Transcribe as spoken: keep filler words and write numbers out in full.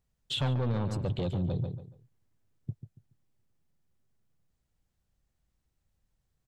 সঙ্গ নেওয়া উচিত আর কি এখন ভাই।